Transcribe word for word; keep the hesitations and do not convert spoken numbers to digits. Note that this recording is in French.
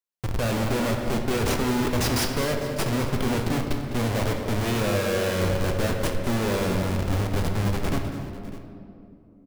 L'idée d'un P P assez, assez sport, c'est-à-dire qu'automatique, on va retrouver euh, la date et euh,